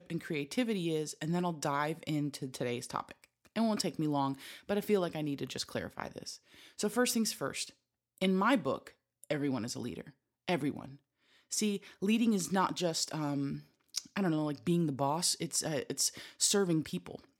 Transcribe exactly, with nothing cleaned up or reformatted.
and creativity is, and then I'll dive into today's topic. It won't take me long, but I feel like I need to just clarify this. So first things first, in my book, everyone is a leader. Everyone. See, leading is not just, um, I don't know, like being the boss. It's uh, it's serving people.